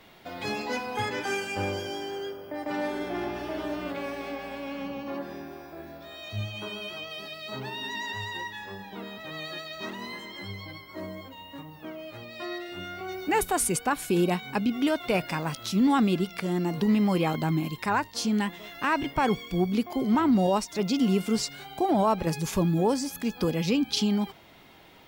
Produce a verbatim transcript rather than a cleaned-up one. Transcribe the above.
Nesta sexta-feira, a Biblioteca Latino-Americana do Memorial da América Latina abre para o público uma mostra de livros com obras do famoso escritor argentino